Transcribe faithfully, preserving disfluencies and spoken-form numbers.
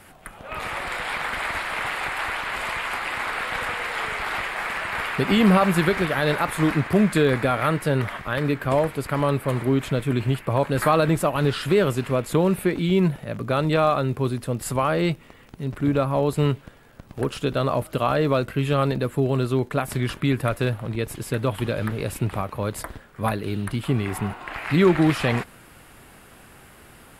Mit ihm haben sie wirklich einen absoluten Punktegaranten eingekauft. Das kann man von Grujic natürlich nicht behaupten. Es war allerdings auch eine schwere Situation für ihn. Er begann ja an Position zwei in Plüderhausen, rutschte dann auf drei, weil Križan in der Vorrunde so klasse gespielt hatte. Und jetzt ist er doch wieder im ersten Parkkreuz, weil eben die Chinesen Liu Gusheng